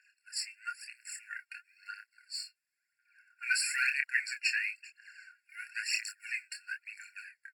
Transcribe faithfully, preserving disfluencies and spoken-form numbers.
I see nothing for it but madness. Unless Friday brings a change, or unless she's willing to let me go back.